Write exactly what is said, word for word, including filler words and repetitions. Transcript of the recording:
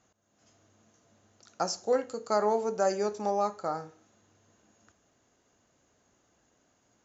а сколько корова дает молока